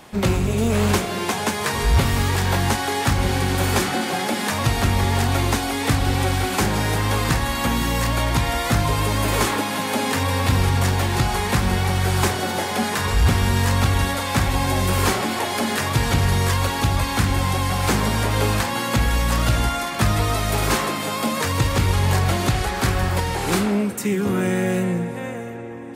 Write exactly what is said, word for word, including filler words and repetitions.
انتي وين